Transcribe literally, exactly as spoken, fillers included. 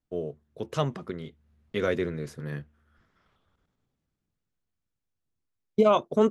をこう淡白に描いてるんですよね。いや、本